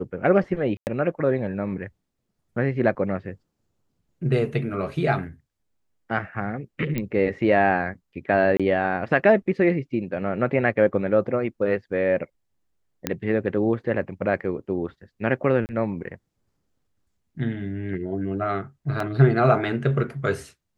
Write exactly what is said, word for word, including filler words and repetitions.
súper. Algo así me dijeron, no recuerdo bien el nombre. No sé si la conoces. De tecnología. Ajá, que decía que cada día, o sea, cada episodio es distinto, ¿no? No tiene nada que ver con el otro y puedes ver el episodio que tú gustes, la temporada que tú gustes. No recuerdo el nombre. Mm, no, no la, o sea, no se me vino a la mente porque pues